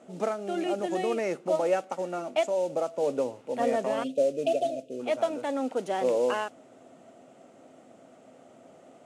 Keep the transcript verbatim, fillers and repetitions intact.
Sobrang ano ko doon eh, pumayat ako na et, sobra todo. Pumayat ako na todo. Itong, itong tanong ko dyan, uh,